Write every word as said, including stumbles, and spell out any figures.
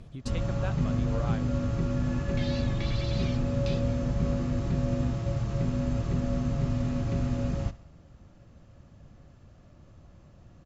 You take up that money or I will.